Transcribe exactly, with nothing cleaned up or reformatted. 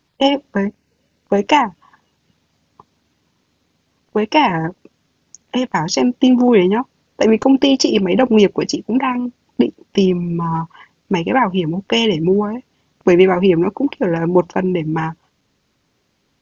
Ê, với với cả với cả ê bảo xem tin vui đấy nhá. Tại vì công ty chị mấy đồng nghiệp của chị cũng đang định tìm ờ, mấy cái bảo hiểm ok để mua ấy. Bởi vì bảo hiểm nó cũng kiểu là một phần để mà